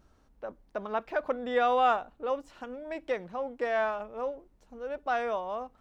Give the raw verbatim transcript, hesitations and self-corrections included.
แต่แต่มันรับแค่คนเดียวอะแล้วฉันไม่เก่งเท่าแกแล้วฉันจะได้ไปหรอ